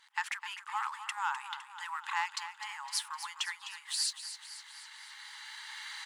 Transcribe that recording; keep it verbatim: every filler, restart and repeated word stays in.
After being partly dried, they were packed in bales for winter use.